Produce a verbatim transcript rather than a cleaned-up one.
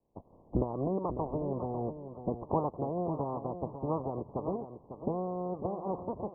מאמנים הטובים ואת כל התנאים והתשתיות והמסביב, ואני חושב